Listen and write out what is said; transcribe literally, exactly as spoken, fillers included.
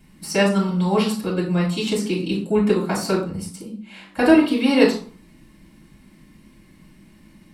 связано множество догматических и культовых особенностей. Католики верят